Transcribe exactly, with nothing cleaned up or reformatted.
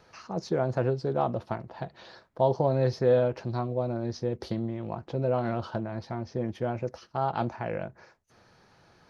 他居然才是最大的反派，包括那些陈塘关的那些平民嘛，真的让人很难相信，居然是他安排人